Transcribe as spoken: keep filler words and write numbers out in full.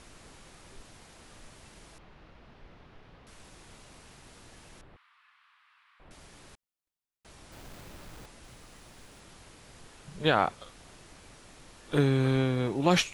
Ya eee, Ulaş